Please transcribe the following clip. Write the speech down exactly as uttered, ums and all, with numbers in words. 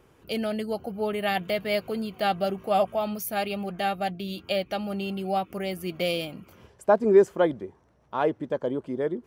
ino niguo kuburira ndebe kunyita mbaru kwao kwa Musalia Mudavadi eta munini wa president. Starting this Friday, I Peter Kariuki Ireri